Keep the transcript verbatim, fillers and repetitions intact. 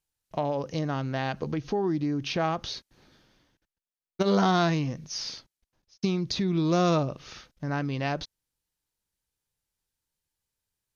all in on that. But before we do, Chops, the Lions seem to love, and I mean absolutely